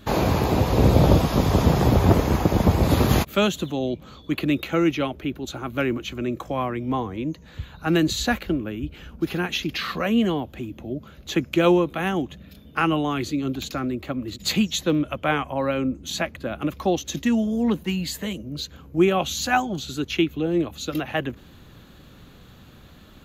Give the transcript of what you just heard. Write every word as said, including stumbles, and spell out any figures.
First of all, we can encourage our people to have very much of an inquiring mind. And then secondly, we can actually train our people to go about analysing, understanding companies, teach them about our own sector. And of course, to do all of these things, we ourselves as the Chief Learning Officer and the head of